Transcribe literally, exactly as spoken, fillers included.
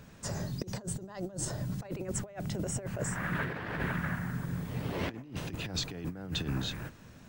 because the magma's fighting its way up to the surface. Beneath the Cascade Mountains,